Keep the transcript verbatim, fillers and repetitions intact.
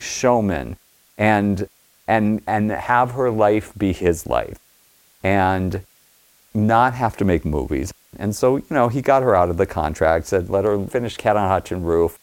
showman and and and have her life be his life and not have to make movies. And so, you know, he got her out of the contract, said, let her finish Cat on a Hutchin' Roof,